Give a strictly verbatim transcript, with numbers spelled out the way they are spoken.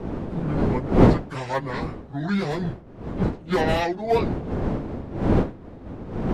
มันราชการนะรู้หรือยังยาวด้วย